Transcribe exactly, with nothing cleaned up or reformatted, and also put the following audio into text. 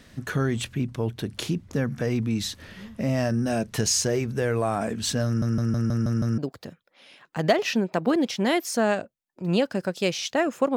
encourage people to keep their babies and uh, to save their lives. And... продукты. А дальше над тобой начинается некая, как я считаю, форма